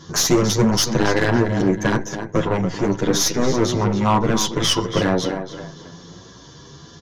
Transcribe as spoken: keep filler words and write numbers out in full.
Accions de mostrar gran habilitat per la infiltració i les maniobres per sorpresa.